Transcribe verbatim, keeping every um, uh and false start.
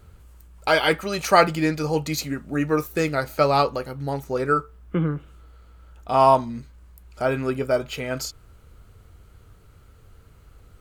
I, I really tried to get into the whole D C Rebirth thing. I fell out like a month later. Mm-hmm. Um, I didn't really give that a chance.